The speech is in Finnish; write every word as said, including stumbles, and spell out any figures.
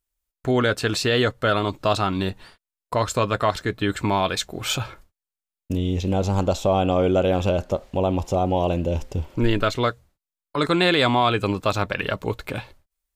Pool ja Chelsea ei ole pelannut tasan, niin kaksituhattakaksikymmentäyksi maaliskuussa. Niin, sinänsähän tässä ainoa ylläri on se, että molemmat saa maalin tehtyä. Niin, taisi olla, oliko neljä maalitonta tasapeliä putkeen?